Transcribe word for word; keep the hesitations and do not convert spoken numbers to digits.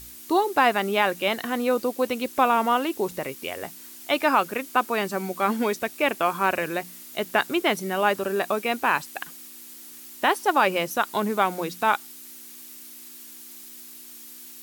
Tuon päivän jälkeen hän joutuu kuitenkin palaamaan likusteritielle, eikä Hagrid tapojensa mukaan muista kertoa Harrylle, että miten sinne laiturille oikein päästään. Tässä vaiheessa on hyvä muistaa,